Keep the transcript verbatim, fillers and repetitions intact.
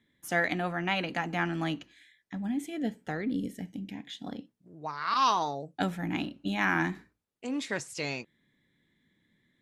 And overnight it got down in like, I want to say the thirties, I think, actually. Wow. Overnight. Yeah. Interesting.